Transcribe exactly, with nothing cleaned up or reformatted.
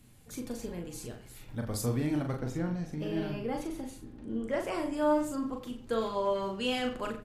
Éxitos y bendiciones. ¿La pasó bien en las vacaciones, ingeniera? Eh, gracias, a, gracias a Dios, un poquito bien, porque